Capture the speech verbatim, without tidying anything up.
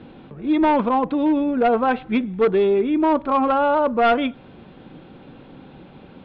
Ils mangeront tout, la vache puis le baudet, ils monteront la barrique.